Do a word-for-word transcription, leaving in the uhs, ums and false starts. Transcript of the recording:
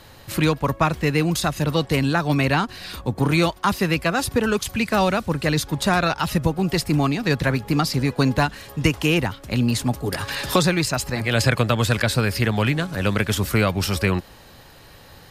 Frío por parte de un sacerdote en La Gomera. Ocurrió hace décadas, pero lo explica ahora porque al escuchar hace poco un testimonio de otra víctima se dio cuenta de que era el mismo cura. José Luis Sastre. Aquí en la SER contamos el caso de Ciro Molina, el hombre que sufrió abusos de un